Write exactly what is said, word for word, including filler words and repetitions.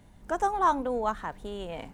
ก็ต้องลองดูอะค่ะพี่